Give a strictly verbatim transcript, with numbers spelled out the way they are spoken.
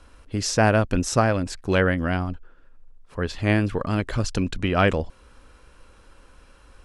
He sat up in silence, glaring round, for his hands were unaccustomed to be idle.